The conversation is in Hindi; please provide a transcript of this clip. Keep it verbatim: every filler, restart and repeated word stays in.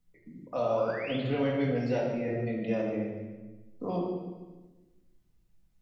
इंक्रीमेंट भी मिल जाती है इंडिया में। तो